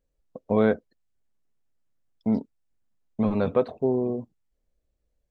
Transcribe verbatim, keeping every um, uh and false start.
Ouais. Mm. Mais on n'a pas trop.